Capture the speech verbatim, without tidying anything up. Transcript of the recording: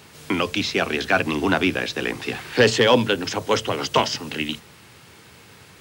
No quise arriesgar ninguna vida, Excelencia. Ese hombre nos ha puesto a los dos en ridículo.